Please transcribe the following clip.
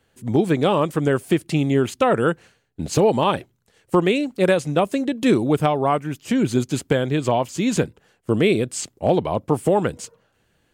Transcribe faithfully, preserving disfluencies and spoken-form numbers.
moving on from their fifteen-year starter, and so am I. For me, it has nothing to do with how Rodgers chooses to spend his offseason. For me, it's all about performance.